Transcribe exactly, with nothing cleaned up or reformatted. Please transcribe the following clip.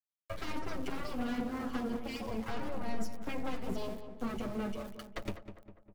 Titled Johnny Rival has appeared in Outer West print magazine Georgia Project.